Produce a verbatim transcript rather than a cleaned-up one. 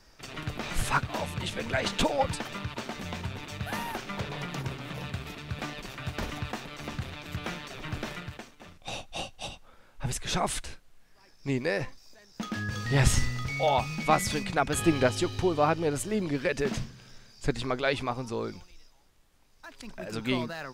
Fuck auf, ich bin gleich tot. Oh, oh, oh. Hab ich's geschafft? Nee, ne? Yes. Oh, was für ein knappes Ding. Das Juckpulver hat mir das Leben gerettet. Das hätte ich mal gleich machen sollen. Also gegen